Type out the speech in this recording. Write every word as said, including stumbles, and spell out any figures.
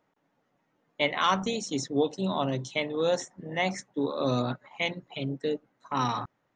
An artist is working on a canvas next to a hand painted car.